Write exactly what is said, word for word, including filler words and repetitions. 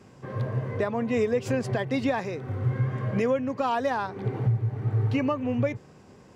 त्यामुळे जी election strategy आहे, निवडणुका आल्या की मग मुंबईत